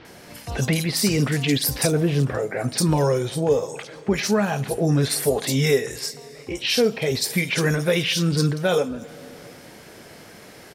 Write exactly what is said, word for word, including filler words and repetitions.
The B B C introduced a television programme, Tomorrow's World, which ran for almost forty years. It showcased future innovations and development.